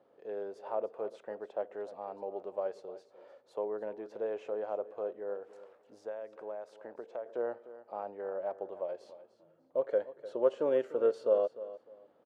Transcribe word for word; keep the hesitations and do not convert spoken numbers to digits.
is how to put screen protectors on mobile devices. So what we're going to do today is show you how to put your Zagg glass screen protector on your Apple device. Okay, so what you'll need for this uh,